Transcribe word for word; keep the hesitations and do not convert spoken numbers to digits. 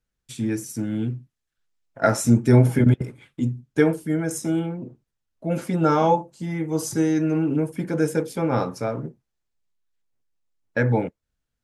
assim, assim, tem um filme e tem um filme assim com um final que você não, não fica decepcionado, sabe? É bom.